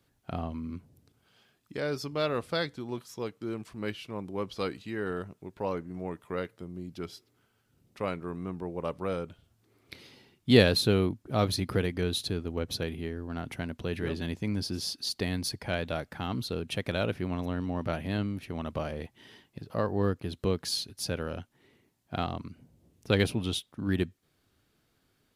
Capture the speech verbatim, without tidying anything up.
Um, yeah, as a matter of fact, it looks like the information on the website here would probably be more correct than me just trying to remember what I've read. Yeah, so obviously credit goes to the website here. We're not trying to plagiarize yep. anything. This is stan sakai dot com, so check it out if you want to learn more about him, if you want to buy his artwork, his books, et cetera. Um, so I guess we'll just read it